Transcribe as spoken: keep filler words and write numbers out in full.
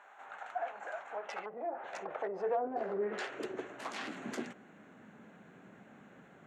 What do you do? You freeze it on there?